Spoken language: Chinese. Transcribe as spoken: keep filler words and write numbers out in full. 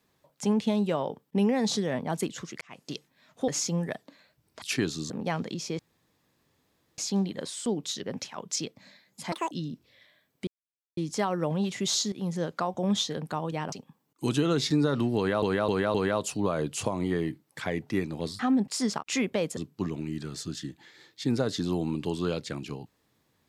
今天有您认识的人要自己出去开店，或者新人确实怎么样的一些心理的素质跟条件，才可以比较容易去适应这个高工时跟高压的。我觉得现在如果要我要我要我要出来创业开店的话，他们至少具备着是不容易的事情。现在其实我们都是要讲究